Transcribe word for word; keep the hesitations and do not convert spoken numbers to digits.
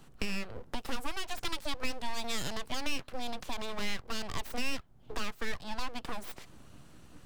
Um, because then they're just going to keep on doing it, and if you're not communicating that, then it's not their fault either, because